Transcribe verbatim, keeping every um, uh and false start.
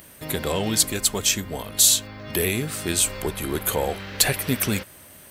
and always gets what she wants. Dave is what you would call technically